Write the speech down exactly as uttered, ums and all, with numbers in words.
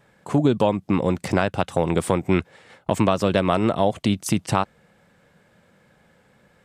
Kugelbomben und Knallpatronen gefunden. Offenbar soll der Mann auch die Zitat